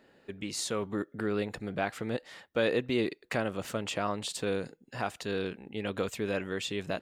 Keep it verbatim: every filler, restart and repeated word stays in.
It'd be so br- grueling coming back from it, but it'd be kind of a fun challenge to have to, you know, go through that adversity of that